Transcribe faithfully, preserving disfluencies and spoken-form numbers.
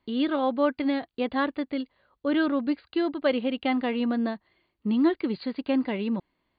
ഈ റോബോട്ടിന് യഥാർത്ഥത്തിൽ ഒരു റുബിക്സ് ക്യൂബ് പരിഹരിക്കാൻ കഴിയുമെന്ന് നിങ്ങൾക്ക് വിശ്വസിക്കാൻ കഴിയുമോ?